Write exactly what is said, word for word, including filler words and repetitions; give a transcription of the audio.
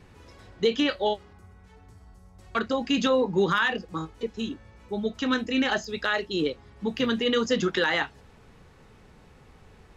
देखिए, औरतों की जो गुहार थी वो मुख्यमंत्री ने अस्वीकार की है, मुख्यमंत्री ने उसे झुटलाया।